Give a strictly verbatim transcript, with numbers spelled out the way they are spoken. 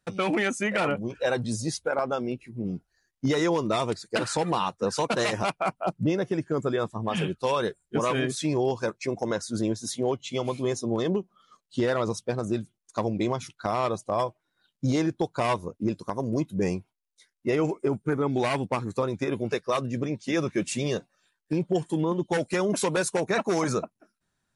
É tão ruim assim, cara? Era, era desesperadamente ruim. E aí eu andava, isso aqui era só mata, só terra. Bem naquele canto ali na Farmácia Vitória, morava um senhor, tinha um comérciozinho, esse senhor tinha uma doença, não lembro o que era, mas as pernas dele ficavam bem machucadas e tal. E ele tocava, e ele tocava muito bem. E aí eu, eu perambulava o Parque Vitória inteiro com um teclado de brinquedo que eu tinha, importunando qualquer um que soubesse qualquer coisa.